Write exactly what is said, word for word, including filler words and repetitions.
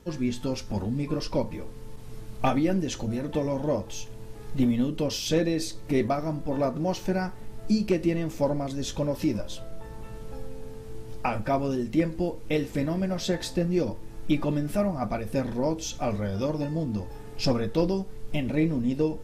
vistos por un microscopio. Habían descubierto los rods, diminutos seres que vagan por la atmósfera y que tienen formas desconocidas. Al cabo del tiempo, el fenómeno se extendió y comenzaron a aparecer rods alrededor del mundo, sobre todo en Reino Unido